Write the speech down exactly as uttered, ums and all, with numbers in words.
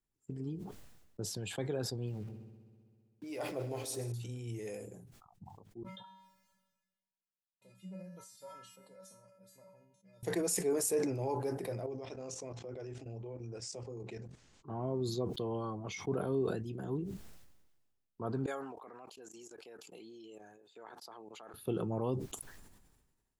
لي، بس مش فاكر اساميهم. في احمد محسن، في آه، معرفوش ده. كان في بنات بس بصراحه مش فاكر اسماء اسمائهم يعني. فاكر بس كريم السيد ان هو بجد كان اول واحد انا اصلا اتفرج عليه في موضوع السفر وكده. اه بالظبط، هو مشهور قوي وقديم قوي. بعدين بيعمل مقارنات لذيذة كده، تلاقيه في واحد صاحبه مش عارف في الإمارات